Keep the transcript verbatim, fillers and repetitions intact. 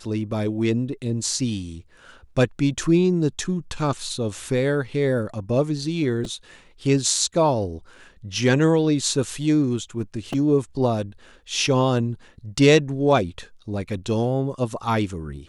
swiftly by wind and sea, but between the two tufts of fair hair above his ears, his skull, generally suffused with the hue of blood, shone dead white like a dome of ivory.